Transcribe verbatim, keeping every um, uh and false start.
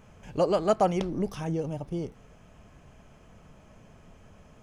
แล้วแล้วตอนนี้ลูกค้าเยอะไหมครับพี่